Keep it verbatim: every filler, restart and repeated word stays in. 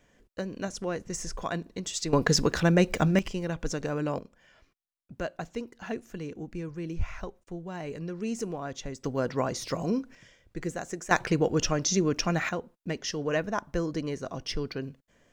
and that's why this is quite an interesting one, because we're kind of make I'm making it up as I go along. But I think hopefully it will be a really helpful way. And the reason why I chose the word Rise Strong, because that's exactly what we're trying to do. We're trying to help make sure whatever that building is that our children